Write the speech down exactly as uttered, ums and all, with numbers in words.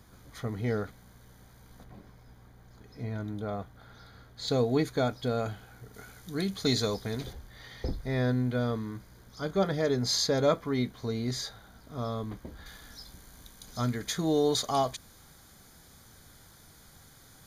from here. And uh, so we've got uh, Read Please open, and um, I've gone ahead and set up Read Please um, under Tools, Options.